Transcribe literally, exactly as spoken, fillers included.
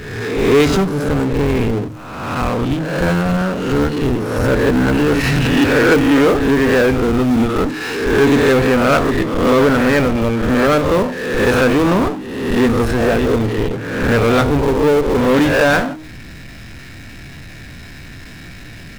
Eso justamente ahorita bueno, mañana me levanto, desayuno y entonces ya digo que me relajo un poco como ahorita.